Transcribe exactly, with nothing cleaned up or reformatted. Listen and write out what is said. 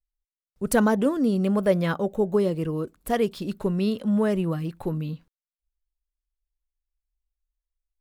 Utamaduni nĩ mũthenya ũkũngũyagĩrwo tarĩki ikũmi mweri wa ikũmi.